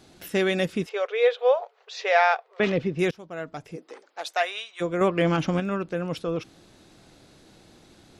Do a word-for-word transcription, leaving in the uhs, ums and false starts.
Ese beneficio-riesgo sea beneficioso para el paciente. Hasta ahí yo creo que más o menos lo tenemos todos.